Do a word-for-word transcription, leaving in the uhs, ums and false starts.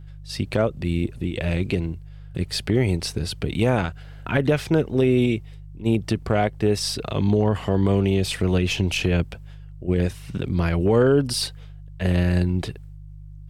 seek out the, the egg and experience this. But yeah, I definitely need to practice a more harmonious relationship with my words and